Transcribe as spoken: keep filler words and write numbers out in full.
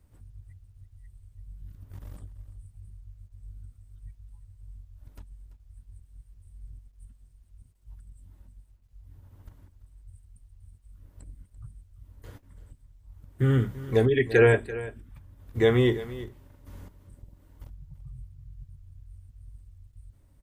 امم جميل الكلام. جميل.